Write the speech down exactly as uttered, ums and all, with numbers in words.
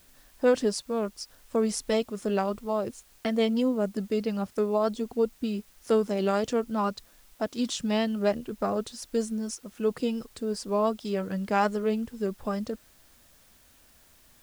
heard his words, for he spake with a loud voice. And they knew what the bidding of the war-duke would be, so they loitered not, but each man went about his business of looking to his war gear and gathering to the appointed